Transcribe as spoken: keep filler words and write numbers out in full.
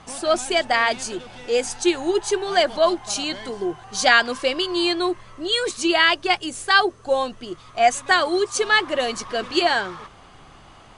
Sociedade. Este último levou o título. Já no feminino, Ninhos de Águia e Salcomp, esta última grande campeã.